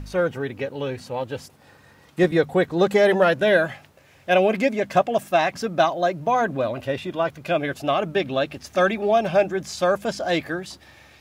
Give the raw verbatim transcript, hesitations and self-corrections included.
surgery to get loose. So I'll just give you a quick look at him right there. And I want to give you a couple of facts about Lake Bardwell in case you'd like to come here. It's not a big lake. It's thirty-one hundred surface acres.